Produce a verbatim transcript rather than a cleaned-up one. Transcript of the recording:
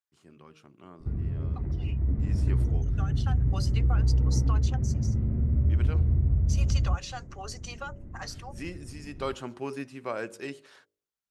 Hier in Deutschland, ne? Also die, okay. Die ist hier froh. Deutschland positiver als du es Deutschland siehst. Wie bitte? Sieht sie Deutschland positiver als du? Sie, sie sieht Deutschland positiver als ich.